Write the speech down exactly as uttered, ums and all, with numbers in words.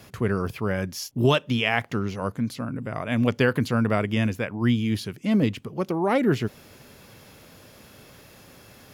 Twitter or Threads what the actors are concerned about. And what they're concerned about, again, is that reuse of image. But what the writers are